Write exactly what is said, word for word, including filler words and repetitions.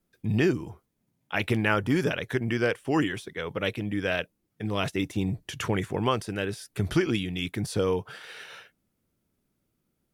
new. I can now do that. I couldn't do that four years ago, but I can do that in the last eighteen to twenty-four months. And that is completely unique. And so